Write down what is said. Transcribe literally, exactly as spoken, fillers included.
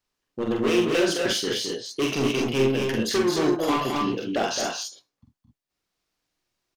When the rain does persist, it can contain a considerable quantity of dust.